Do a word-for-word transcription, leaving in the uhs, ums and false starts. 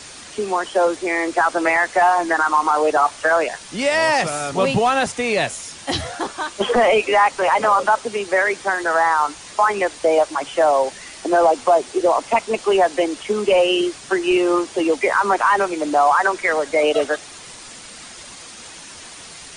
two more shows here in South America, and then I'm on my way to Australia. Yes! Awesome. Well, buenos dias. Exactly. I know I'm about to be very turned around. Flying the day of my show, and they're like, but it'll technically have been two days for you, so you'll get, I'm like, I don't even know. I don't care what day it is.